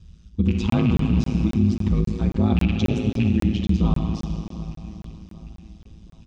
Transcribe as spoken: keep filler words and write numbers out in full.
With the time difference on the East Coast, I got it just as he reached his office.